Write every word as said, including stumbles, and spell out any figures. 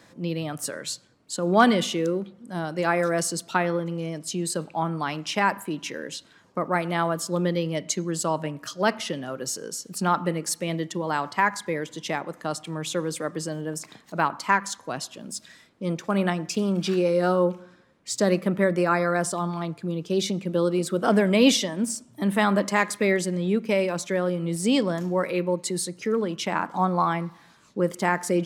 need answers. So one issue, uh, the I R S is piloting its use of online chat features, but right now it's limiting it to resolving collection notices. It's not been expanded to allow taxpayers to chat with customer service representatives about tax questions. In twenty nineteen, G A O study compared the I R S online communication capabilities with other nations and found that taxpayers in the U K, Australia, and New Zealand were able to securely chat online with tax agents